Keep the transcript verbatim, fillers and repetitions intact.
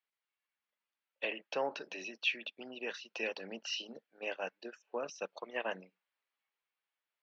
Elle tente des études universitaires de médecine mais rate deux fois sa première année.